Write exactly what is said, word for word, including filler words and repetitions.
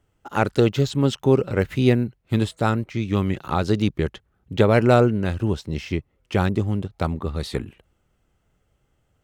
ارتأجی ہَس منٛز کوٚر رفیع یَن ہندوستان چہِ یومہِ آزٲدی پٮ۪ٹھ جواہر لال نہروُ ہَس نِش چاندِ ہُنٛد تمغہٕ حٲصِل۔